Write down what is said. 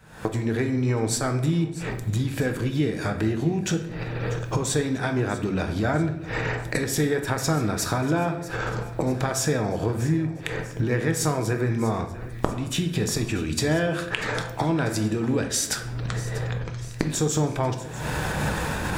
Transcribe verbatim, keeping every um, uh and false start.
D'une réunion samedi dix février à Beyrouth, Hossein Amir Abdollahian et Seyed Hassan Nasrallah ont passé en revue les récents événements politiques et sécuritaires en Asie de l'Ouest. Ils se sont penchés